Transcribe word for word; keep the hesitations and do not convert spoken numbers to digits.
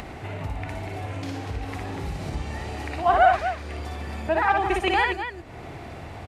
Suara. Suara apa bistingan?